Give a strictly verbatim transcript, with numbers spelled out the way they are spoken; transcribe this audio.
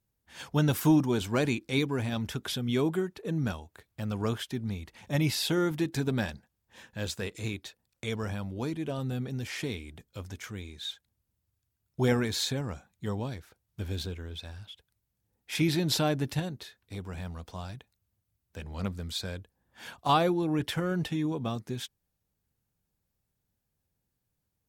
When the food was ready, Abraham took some yogurt and milk and the roasted meat, and he served it to the men. As they ate, Abraham waited on them in the shade of the trees. "Where is Sarah, your wife?" the visitors asked. "She's inside the tent," Abraham replied. Then one of them said, "I will return to you about this